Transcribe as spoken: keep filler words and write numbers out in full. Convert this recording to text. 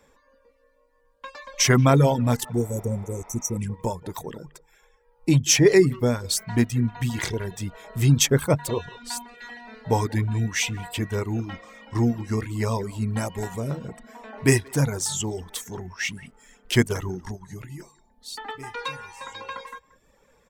چه ملامت بود آن را که چنین باده خورد؟ این چه عیب است بدین بیخردی وین چه خطاست؟ باده نوشی که در او روی و ریایی نبود، بهتر از زهد فروشی که در او روی و ریاست.